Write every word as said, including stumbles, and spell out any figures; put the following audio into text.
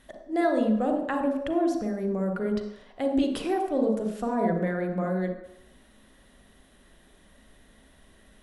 Nelly, run out of doors, Mary Margaret, and be careful of the fire, Mary Margaret.